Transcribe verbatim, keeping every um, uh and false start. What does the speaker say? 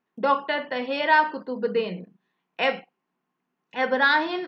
Doctor Tahera Kutubuddin, Ibrahim